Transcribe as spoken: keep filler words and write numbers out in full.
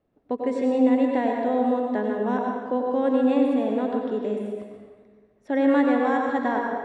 牧師になりたいと思ったのは高校にねん生の時です。それまではただ